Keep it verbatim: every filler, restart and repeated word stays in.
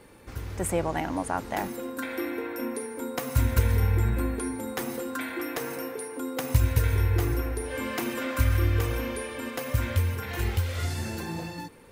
disabled animals out there.